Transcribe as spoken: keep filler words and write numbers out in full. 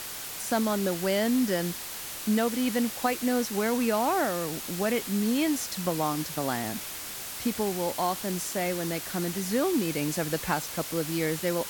some on the wind, and nobody even quite knows where we are or what it means to belong to the land. People will often say when they come into Zoom meetings over the past couple of years, they will